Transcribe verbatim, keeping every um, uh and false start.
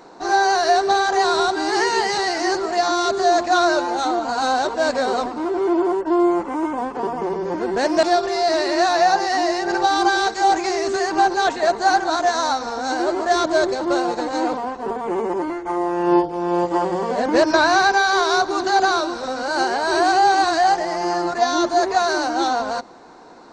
ማርያም ዙሪያ ተከበበ በነ ገብርኤል ምንባራ ጊዮርጊስ መላሽ የተር ማርያም ዙሪያ ተከበበ በናና ጉተላም